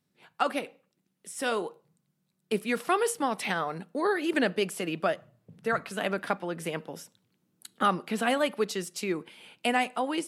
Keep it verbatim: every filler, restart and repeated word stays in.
Okay, so if you're from a small town or even a big city, but there, because I have a couple examples, um, because I like witches too, and I always